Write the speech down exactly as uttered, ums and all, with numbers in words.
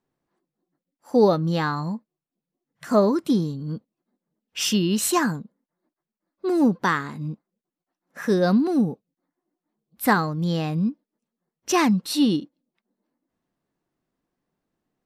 火苗、头顶、石像、木板、和睦、早年、占据。